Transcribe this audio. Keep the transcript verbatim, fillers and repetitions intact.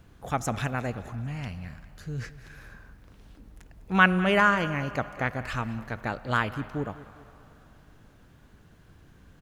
ความสัมพันธ์อะไรกับคุณแม่เงี้ยคือมันไม่ได้ไงกับการกระทำกับการลายที่พูดออก